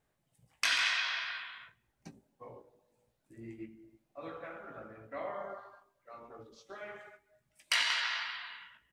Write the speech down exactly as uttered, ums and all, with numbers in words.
Both. The other counters, I mean guard, John throws a strike.